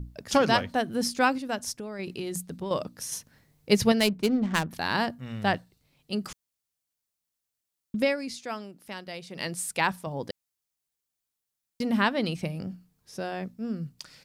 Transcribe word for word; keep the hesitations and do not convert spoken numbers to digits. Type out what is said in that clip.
Totally. That, that the structure of that story is the books. It's when they didn't have that, mm. that inc- very strong foundation and scaffolding. Didn't have anything. So, mm.